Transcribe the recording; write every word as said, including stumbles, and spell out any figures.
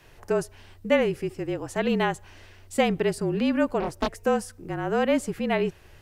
del edificio Diego Salinas. Se ha impreso un libro con los textos ganadores y finalistas